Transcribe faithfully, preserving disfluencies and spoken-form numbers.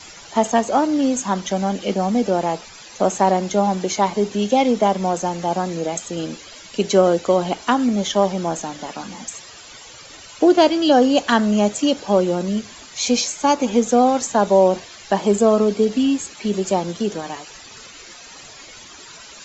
پس از آن نیز همچنان ادامه دارد تا سرانجام به شهر دیگری در مازندران می‌رسیم که جایگاه امن شاه مازندران است. او در این لایه امنیتی پایانی ششصد هزار سوار و هزار و دویست پیل جنگی دارد.